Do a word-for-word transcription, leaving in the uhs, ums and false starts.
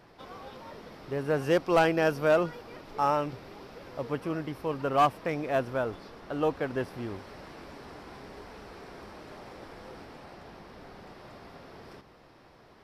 There's a zip line as well and opportunity for the rafting as well. A look at this view.